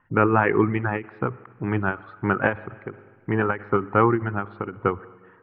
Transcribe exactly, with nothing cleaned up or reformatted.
ده اللي هيقول مين هيكسب ومين هيخسر من الآخر كده، مين اللي هيكسب الدوري ومين هيخسر الدوري.